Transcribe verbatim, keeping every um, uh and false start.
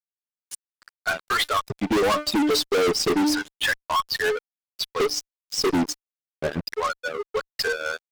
Uh, first off, if you do want to display cities, there's a checkbox here that displays cities, and if you want to know what uh,